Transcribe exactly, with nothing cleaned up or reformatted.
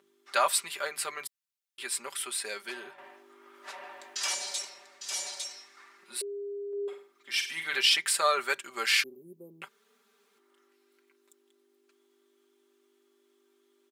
darf's nicht einsammeln, ich es noch so sehr will. So. Gespiegeltes Schicksal wird überschrieben.